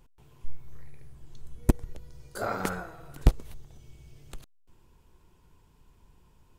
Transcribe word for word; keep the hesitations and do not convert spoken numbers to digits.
God.